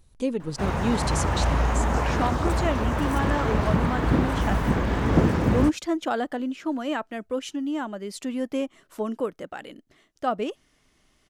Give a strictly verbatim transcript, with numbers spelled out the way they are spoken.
David was not used to such things. সম্প্রচার নীতিমালা ও গণমাধ্যমের সাথে অনুষ্ঠান চলাকালীন সময়ে আপনার প্রশ্ন নিয়ে আমাদের স্টুডিওতে ফোন করতে পারেন। তবে